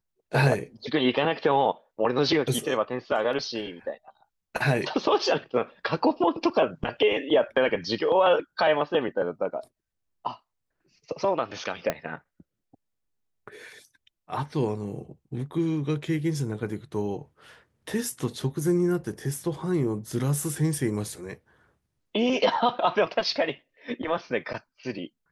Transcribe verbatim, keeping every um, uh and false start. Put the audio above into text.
なんか、はい。塾に行かなくても、俺の授業聞いてれば点数上がるし、みたいはい。な。そうじゃなくて、過去問とかだけやって、なんか授業は変えませんみたいな、なんか、あ、そ、そうなんですかみたいな。あと、あの、僕が経験した中でいくと、テスト直前になってテスト範囲をずらす先生いましたね。いや、あ、でも確かに、いますね、がっつり。